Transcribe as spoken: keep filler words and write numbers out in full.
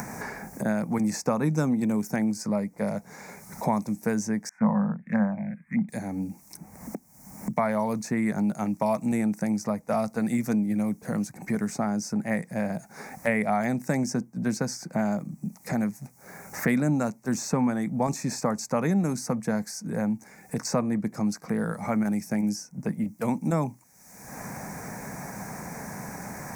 uh, when you studied them, you know, things like uh, quantum physics or uh, um, biology and, and botany and things like that, and even, you know, in terms of computer science and A, uh, A I and things, that there's this uh, kind of feeling that there's so many, once you start studying those subjects, um, it suddenly becomes clear how many things that you don't know.